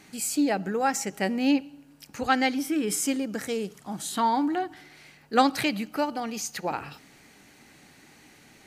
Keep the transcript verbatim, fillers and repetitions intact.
ici à Blois cette année pour analyser et célébrer ensemble l'entrée du corps dans l'histoire.